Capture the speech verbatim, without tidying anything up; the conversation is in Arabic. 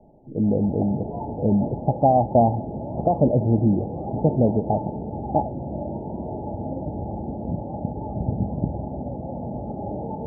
الثقافة الثقافة الأجنبية بشكل أو بآخر.